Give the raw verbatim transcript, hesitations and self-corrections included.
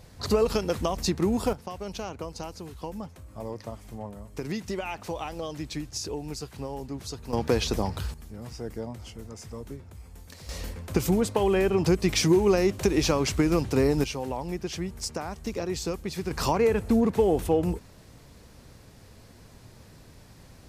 Aktuell könnt ihr die Nazi brauchen. Fabian Schär, ganz herzlich willkommen. Hallo, danke mal, ja. Der weite Weg von England in die Schweiz unter sich genommen und auf sich genommen. Besten Dank. Ja, sehr gerne. Schön, dass ich da bin. Der Fußballlehrer und heutige Schulleiter ist als Spieler und Trainer schon lange in der Schweiz tätig. Er ist so etwas wie der Karriereturbo vom